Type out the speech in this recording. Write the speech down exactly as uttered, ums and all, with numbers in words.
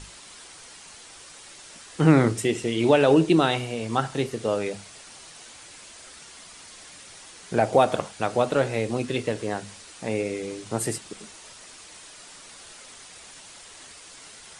Sí, sí. Igual la última es eh, más triste todavía. La cuatro, La cuatro es eh, muy triste al final. Eh, no sé si...